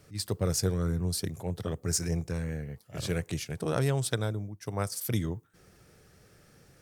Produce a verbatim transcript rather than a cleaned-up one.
listo para hacer una denuncia en contra de la presidenta Cristina Kirchner. Entonces había un escenario mucho más frío.